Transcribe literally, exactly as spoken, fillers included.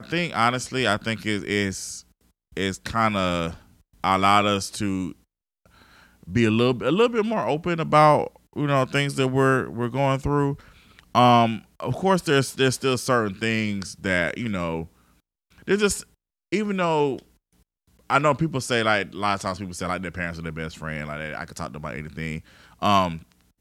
I think honestly, I think it is it's kind of allowed us to be a little a little bit more open about, you know, things that we're we're going through. Um, of course, there's there's still certain things that, you know, there's just, even though I know people say, like, a lot of times people say like their parents are their best friend, like I can talk to them about anything. Um,